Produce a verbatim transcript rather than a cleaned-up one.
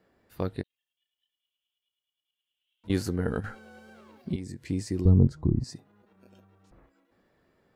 Fucking use the mirror. Easy peasy lemon squeezy.